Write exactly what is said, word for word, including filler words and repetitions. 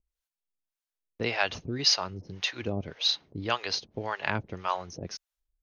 They had three sons and two daughters, the youngest born after Malin's exile.